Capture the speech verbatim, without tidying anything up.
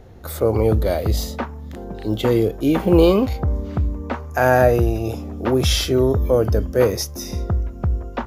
from you guys. Enjoy your evening. I wish you all the best.